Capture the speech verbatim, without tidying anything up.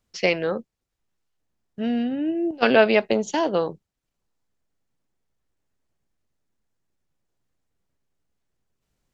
sé, ¿no? Mm, no lo había pensado.